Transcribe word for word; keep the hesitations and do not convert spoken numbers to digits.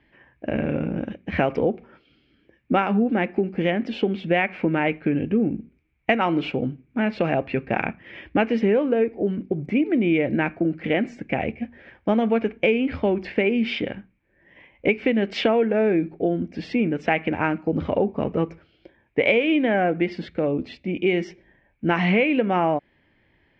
uh, geld op. Maar hoe mijn concurrenten soms werk voor mij kunnen doen. En andersom. Maar zo help je elkaar. Maar het is heel leuk om op die manier naar concurrentie te kijken. Want dan wordt het één groot feestje. Ik vind het zo leuk om te zien. Dat zei ik in de aankondiging ook al. Dat de ene business coach die is nou helemaal